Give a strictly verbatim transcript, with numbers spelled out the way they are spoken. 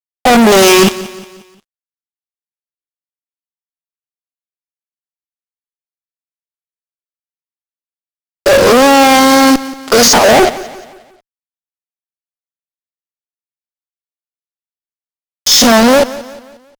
Only. Cửa sổ. Số.